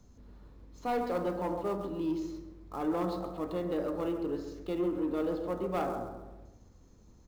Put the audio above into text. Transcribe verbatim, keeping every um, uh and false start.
Sites on the confirmed list are launched for tender according to the schedule regardless for demand.